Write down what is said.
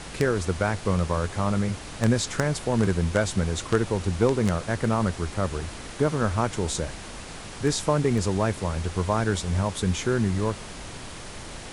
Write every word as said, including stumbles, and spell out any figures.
Care is the backbone of our economy, and this transformative investment is critical to building our economic recovery, Governor Hochul said. This funding is a lifeline to providers and helps ensure New York